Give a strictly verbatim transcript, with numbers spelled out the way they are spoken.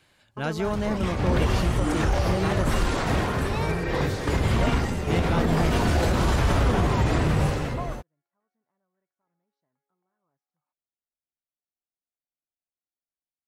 ラジオネームの通り新卒いちねんめです。メーカーの配信